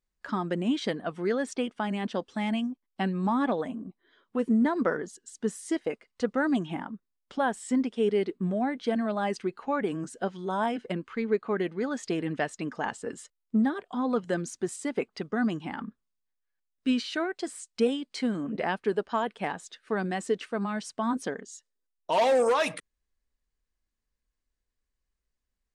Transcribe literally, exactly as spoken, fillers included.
combination of real estate financial planning and modeling with numbers specific to Birmingham, plus syndicated more generalized recordings of live and pre-recorded real estate investing classes, not all of them specific to Birmingham. Be sure to stay tuned after the podcast for a message from our sponsors. All right.